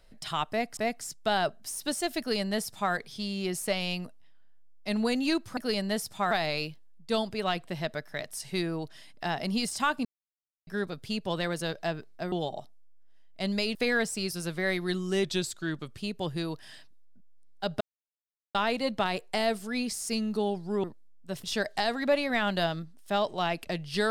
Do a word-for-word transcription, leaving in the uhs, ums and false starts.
topics, but specifically in this part, he is saying, and when you pray in this part, pray, don't be like the hypocrites who, uh, and he's talking to a group of people. There was a, a, a rule, and made Pharisees was a very religious group of people who abided by every single rule. The sure everybody around them felt like a jerk